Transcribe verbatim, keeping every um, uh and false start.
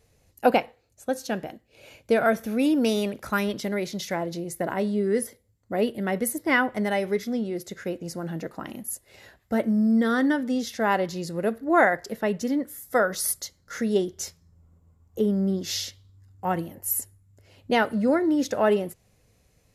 Okay, so let's jump in. There are three main client generation strategies that I use, right, in my business now and that I originally used to create these one hundred clients. But none of these strategies would have worked if I didn't first create a niche audience. Now, your niche audience